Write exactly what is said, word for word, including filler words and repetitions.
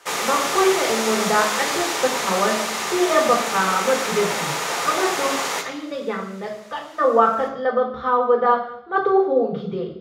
ꯃꯈꯣꯏꯅ ꯑꯩꯉꯣꯟꯗ ꯑꯇꯦꯛꯄ ꯁꯥꯋꯔ ꯄꯤꯔꯕ ꯀꯥ ꯑꯃ ꯄꯤꯔꯛꯈꯤ ꯑꯃꯁꯨꯡ ꯑꯩꯅ ꯌꯥꯝꯅ ꯀꯟꯅ ꯋꯥꯀꯠꯂꯕ ꯐꯥꯎꯕꯗ ꯃꯗꯨ ꯍꯣꯡꯈꯤꯗꯦ꯫